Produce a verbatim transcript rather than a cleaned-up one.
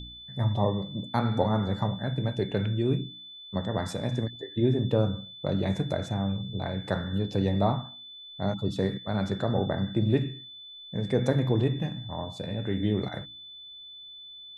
Không thôi, anh bọn anh sẽ không estimate từ trên đến dưới, mà các bạn sẽ estimate từ dưới lên trên và giải thích tại sao lại cần như thời gian đó. À, thì sẽ bạn anh sẽ có một bạn team lead, cái technical lead đó, họ sẽ review lại.